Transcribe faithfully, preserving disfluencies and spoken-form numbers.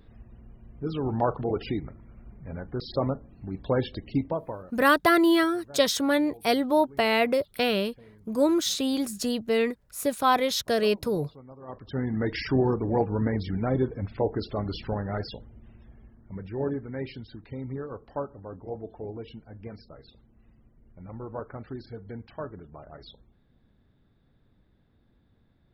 This is a remarkable achievement. And at this summit, we pledge to keep up our... ब्रातानिया चश्मन elbow pad ऐं गुम shields जी पिण सिफारिश करे थो. Another opportunity to make sure the world remains united and focused on destroying I S I L. A majority of the nations who came here are part of our global coalition against I S I L. A number of our countries have been targeted by I S I L.